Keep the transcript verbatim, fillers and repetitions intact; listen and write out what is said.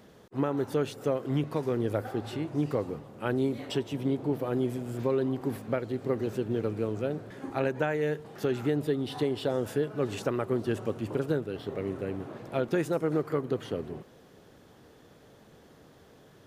Mamy coś, co nikogo nie zachwyci, nikogo. Ani przeciwników, ani zwolenników bardziej progresywnych rozwiązań, ale daje coś więcej niż cień szansy. No gdzieś tam na końcu jest podpis prezydenta, jeszcze pamiętajmy. Ale to jest na pewno krok do przodu.